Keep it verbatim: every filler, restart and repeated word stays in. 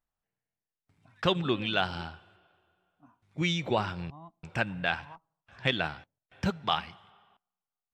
Không luận là quy hoàng thành đạt hay là thất bại,